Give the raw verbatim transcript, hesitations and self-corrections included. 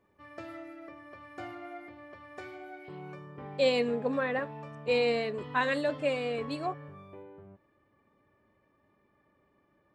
En, ¿cómo era? En, hagan lo que digo.